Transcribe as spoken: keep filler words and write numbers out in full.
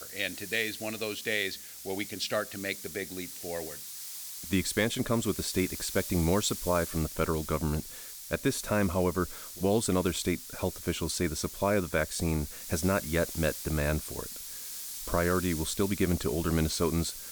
And today is one of those days where we can start to make the big leap forward. The expansion comes with the state expecting more supply from the federal government. At this time, however, Walz and other state health officials say the supply of the vaccine has not yet met demand for it. Priority will still be given to older Minnesotans,